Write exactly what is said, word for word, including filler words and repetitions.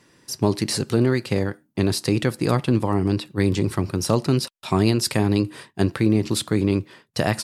multidisciplinary care in a state-of-the-art environment ranging from consultants, high-end scanning and prenatal screening to